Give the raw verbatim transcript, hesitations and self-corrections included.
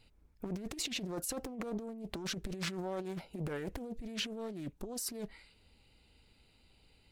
В две тысячи двадцатом году они тоже переживали, и до этого переживали, и после.